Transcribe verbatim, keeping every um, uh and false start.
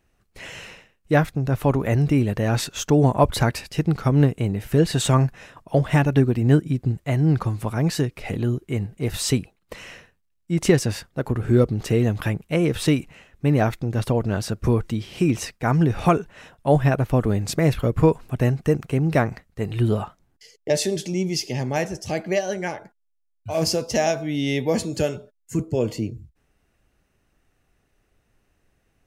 I aften der får du anden del af deres store optakt til den kommende N F L-sæson, og her der dykker de ned i den anden konference kaldet N F C. I tirsdags der kunne du høre dem tale omkring A F C, men i aften der står den altså på de helt gamle hold, og her der får du en smagsprøve på, hvordan den gennemgang den lyder. Jeg synes lige, vi skal have mig til at trække vejret en gang, og så tager vi Washington Football Team.